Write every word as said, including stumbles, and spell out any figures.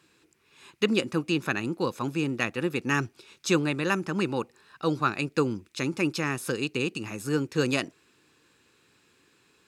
Tiếp nhận thông tin phản ánh của phóng viên Đài Tiếng nói Việt Nam, chiều ngày mười lăm tháng mười một, ông Hoàng Anh Tùng, Chánh Thanh tra Sở Y tế tỉnh Hải Dương thừa nhận